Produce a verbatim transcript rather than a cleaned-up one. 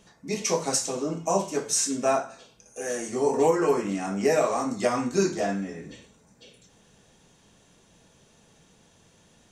Birçok hastalığın altyapısında e, rol oynayan, yer alan yangı genlerini